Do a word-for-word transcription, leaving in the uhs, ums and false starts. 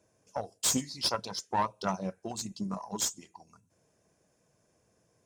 Auch psychisch hat der Sport daher positive Auswirkungen.